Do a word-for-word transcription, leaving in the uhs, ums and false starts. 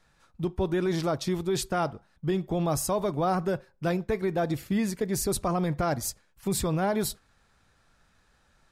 do Poder Legislativo do Estado, bem como a salvaguarda da integridade física de seus parlamentares, funcionários